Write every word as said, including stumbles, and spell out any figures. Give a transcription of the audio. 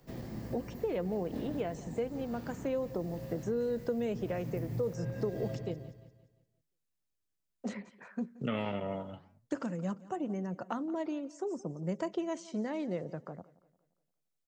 起きてりゃもういいや、自然に任せようと思ってずっと目開いてるとずっと起きてねあだからやっぱりね、なんかあんまりそもそも寝た気がしないのよ。だから